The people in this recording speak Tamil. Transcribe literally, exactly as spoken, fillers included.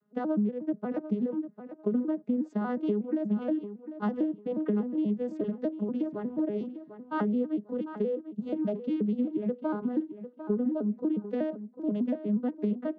தவம் இருந்து படத்திலும் குடும்பத்தின் சாதிய உளவியல், அது பெண்களின் மீது செலுத்தக்கூடிய வன்முறை ஆகியவை குறித்து எந்த கேள்வியும் எழுப்பாமல் குடும்பம் குறித்த புனித பிம்பத்தை